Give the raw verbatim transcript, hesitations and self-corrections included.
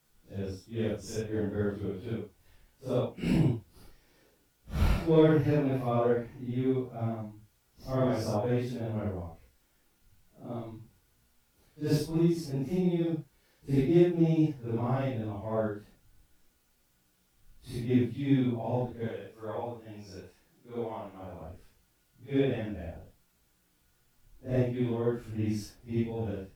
as you have to sit here and bear food too. So, Lord, Heavenly Father, you um, are my salvation and my rock. Um, just please continue to give me the mind and the heart to give you all the credit for all the things that go on in my life, good and bad. Thank you, Lord, for these people that